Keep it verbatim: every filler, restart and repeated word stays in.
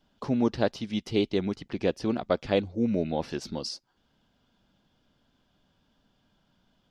Kommutativität der Multiplikation, aber kein Homomorphismus.